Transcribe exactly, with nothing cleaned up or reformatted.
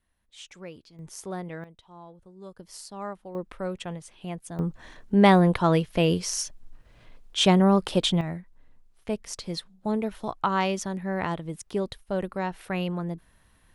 straight and slender and tall, with a look of sorrowful reproach on his handsome, melancholy face. General Kitchener fixed his wonderful eyes on her out of his gilt photograph frame on the